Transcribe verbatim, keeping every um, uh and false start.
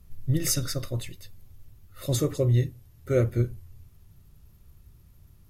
mille cinq cent trente-huit. François premier, peu à peu